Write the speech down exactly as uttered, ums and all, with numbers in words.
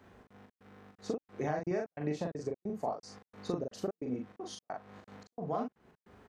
So here condition is getting false. So that's why we need to start. So once